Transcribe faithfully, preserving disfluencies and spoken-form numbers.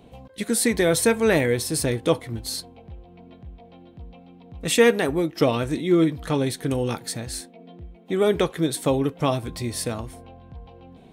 You can see there are several areas to save documents. A shared network drive that you and colleagues can all access. Your own documents folder private to yourself.